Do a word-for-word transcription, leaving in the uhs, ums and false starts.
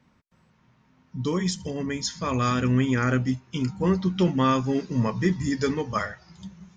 Dois homens falaram em árabe enquanto tomavam uma bebida no bar.